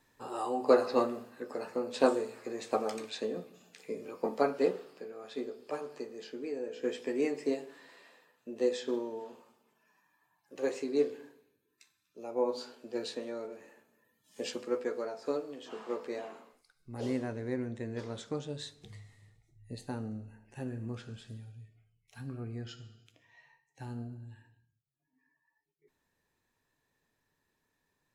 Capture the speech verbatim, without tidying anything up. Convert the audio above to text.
a un corazón, el corazón sabe que le está hablando el Señor, y lo comparte, pero ha sido parte de su vida, de su experiencia, de su recibir la voz del Señor en su propio corazón, en su propia manera de ver o entender las cosas. Es tan, tan hermoso el Señor, tan glorioso, tan